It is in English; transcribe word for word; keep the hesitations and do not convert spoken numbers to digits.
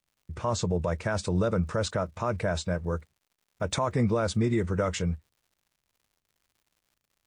Possible by Cast eleven Prescott Podcast Network, a Talking Glass Media production.